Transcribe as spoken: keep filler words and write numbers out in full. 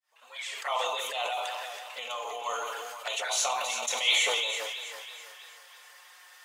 We should probably look that up, you know, or address something to make sure that